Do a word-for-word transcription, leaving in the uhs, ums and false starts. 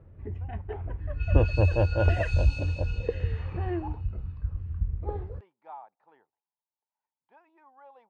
See God clearly. Do you really